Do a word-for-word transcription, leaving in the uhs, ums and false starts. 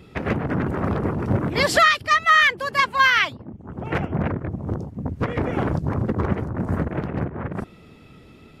Лежать команду давай!